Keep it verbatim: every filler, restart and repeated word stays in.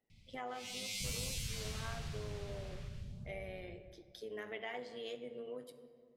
que ela viu por último lá do... É, que, que, na verdade, ele, no último